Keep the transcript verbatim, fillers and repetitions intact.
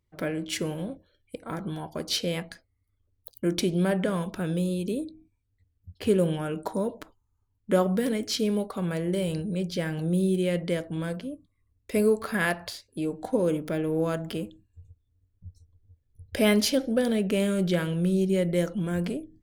pa lucung i ot moko cik lutic madongo pa miri ki lungol kop dok bene cimo ka maleng me jang miri adek magi pe gukat i okori pa luwotgi. Pen cik bene gengo jang miri adek magi